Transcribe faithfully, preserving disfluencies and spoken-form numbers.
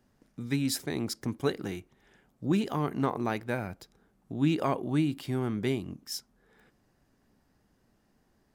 these things completely. We are not like that. We are weak human beings.